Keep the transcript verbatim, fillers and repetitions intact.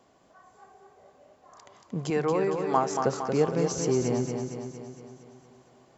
герои в масках первая серия.